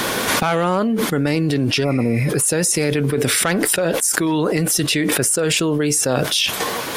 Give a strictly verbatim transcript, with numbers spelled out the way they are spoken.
Baran remained in Germany, associated with the Frankfurt School Institute for Social Research.